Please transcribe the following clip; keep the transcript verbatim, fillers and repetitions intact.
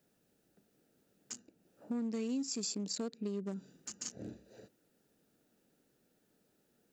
хонда инси семьсот либо